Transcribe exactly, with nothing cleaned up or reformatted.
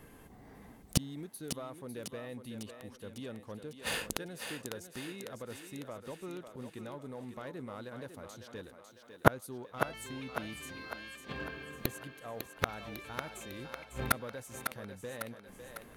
Die Mütze war von der Band, die nicht buchstabieren konnte, denn es fehlte das B, aber das C war doppelt und genau genommen beide Male an der falschen Stelle. Also A C D C. Es gibt auch H D A C, aber das ist keine Band,